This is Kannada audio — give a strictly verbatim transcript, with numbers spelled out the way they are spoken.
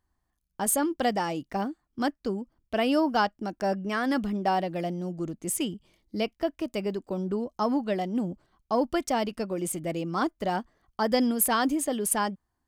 ಅಸಂಪ್ರದಾಯಿಕ ಮತ್ತು ಪ್ರಯೋಗಾತ್ಮಕ ಜ್ಞಾನಭಂಡಾರಗಳನ್ನು ಗುರುತಿಸಿ, ಲೆಕ್ಕಕ್ಕೆ ತೆಗೆದುಕೊಂಡು ಅವುಗಳನ್ನು ಔಪಚಾರಿಕಗೊಳಿಸಿದರೆ ಮಾತ್ರ ಅದನ್ನು ಸಾಧಿಸಲು ಸಾಧ್ಯ.